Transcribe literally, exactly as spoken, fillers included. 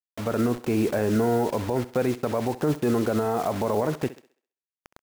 barno ke no bon feri sababu kan seno gana abora warak